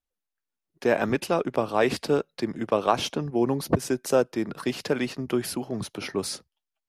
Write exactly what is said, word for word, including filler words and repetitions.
Der Ermittler überreichte dem überraschten Wohnungsbesitzer den richterlichen Durchsuchungsbeschluss.